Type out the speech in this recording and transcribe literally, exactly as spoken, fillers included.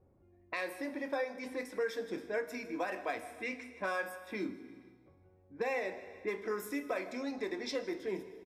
And simplifying this expression to thirty divided by six times two. Then they proceed by doing the division between